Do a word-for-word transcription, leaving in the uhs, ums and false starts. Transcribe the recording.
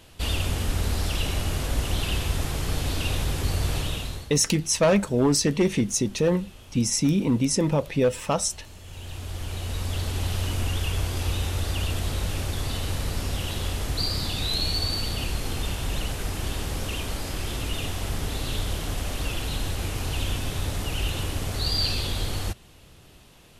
Es gibt zwei große Defizite, die Sie in diesem Papier fast